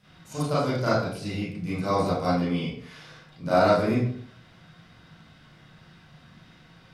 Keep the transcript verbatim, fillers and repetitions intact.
A fost afectată psihic din cauza pandemiei, dar a venit